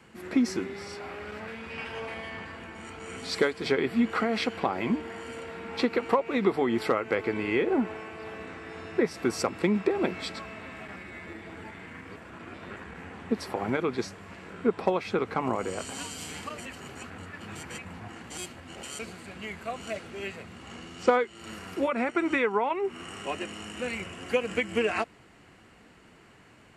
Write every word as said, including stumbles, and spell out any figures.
Pieces. Just goes to show, if you crash a plane, check it properly before you throw it back in the air, lest there's something damaged. It's fine, that'll just, it'll polish, it'll come right out. This is the new compact version. So, what happened there, Ron? Oh, they've got a big bit of up.